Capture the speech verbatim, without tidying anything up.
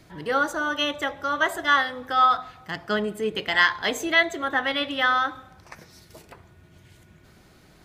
無料送迎直行バスが運行。学校に着いてから美味しいランチも食べれるよ。